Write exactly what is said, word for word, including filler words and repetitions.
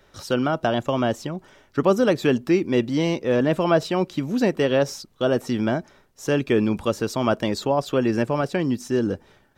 Seulement par information, je ne veux pas dire l'actualité, mais bien euh, l'information qui vous intéresse relativement, celle que nous processons matin et soir, soit les informations inutiles.